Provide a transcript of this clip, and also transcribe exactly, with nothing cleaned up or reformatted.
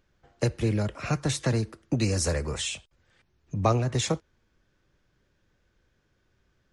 এপ্ৰিলৰ সাতাইছ তাৰিখ দুই হাজাৰ একৈশ বাংলাদেশত